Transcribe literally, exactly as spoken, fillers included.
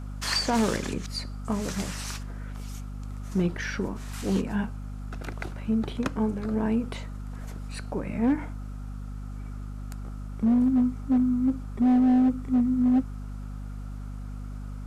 separate our, make sure we are painting on the right square. Mm-hmm, mm-hmm.